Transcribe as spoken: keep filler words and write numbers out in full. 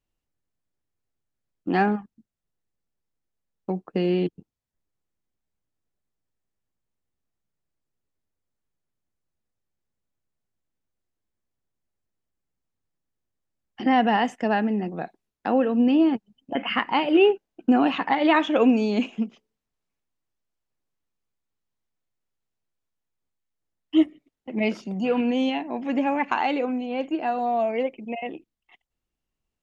اه. اوكي. انا بقى اذكى بقى منك بقى. اول امنيه إن تحقق لي ان هو يحقق لي عشر امنيات. ماشي، دي امنيه المفروض هو يحقق لي امنياتي او هو يقول لك إن-